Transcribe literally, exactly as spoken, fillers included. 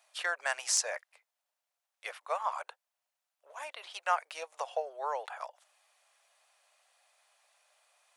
cured many sick. If God, why did he not give the whole world health?